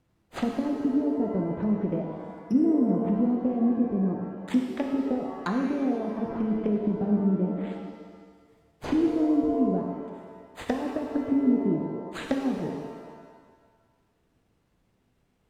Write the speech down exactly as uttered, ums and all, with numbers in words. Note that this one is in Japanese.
社会起業家とのトークで未来の起業家へ向けてのきっかけとアイデアを発信していく番組です。シーズンスリーはスタートアップコミュニティスターズ。